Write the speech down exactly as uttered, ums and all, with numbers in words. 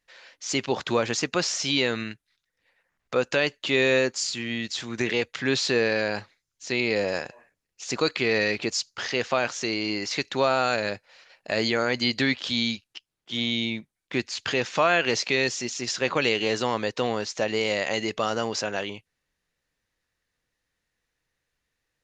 c'est pour toi. Je sais pas si euh, peut-être que tu, tu voudrais plus, euh, tu sais, euh, c'est quoi que, que tu préfères? C'est, est-ce que toi, euh, euh, il y a un des deux qui, qui, que tu préfères? Est-ce que c'est, ce serait quoi les raisons, admettons, euh, si t'allais euh, indépendant ou salarié?